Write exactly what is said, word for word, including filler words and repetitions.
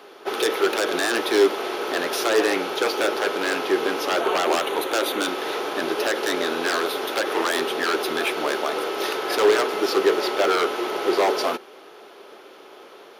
particular type of nanotube and exciting just that type of nanotube inside the biological specimen and detecting in a narrow spectral range near its emission wavelength. So we hope that this will give us better results on